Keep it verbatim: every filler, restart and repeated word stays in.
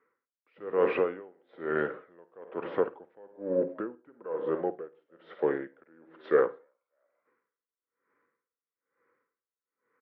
Przerażający lokator sarkofagu był tym razem obecny w swojej kryjówce.